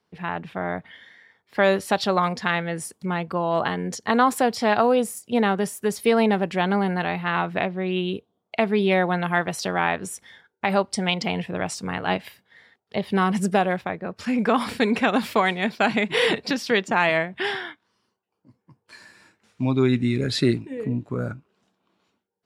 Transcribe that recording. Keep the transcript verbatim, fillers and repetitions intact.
we've had for for such a long time is my goal. And and also to always, you know, this this feeling of adrenaline that I have every every year when the harvest arrives, I hope to maintain for the rest of my life. If not, it's better if I go play golf in California, if I just retire. Modo di dire, sì, comunque